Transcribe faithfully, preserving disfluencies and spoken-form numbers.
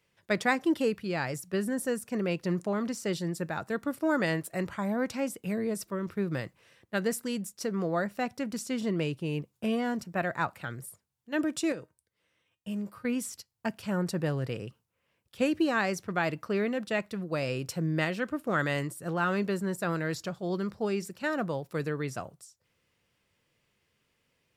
By tracking K P Is, businesses can make informed decisions about their performance and prioritize areas for improvement. Now, this leads to more effective decision-making and better outcomes. Number two, increased accountability. K P Is provide a clear and objective way to measure performance, allowing business owners to hold employees accountable for their results.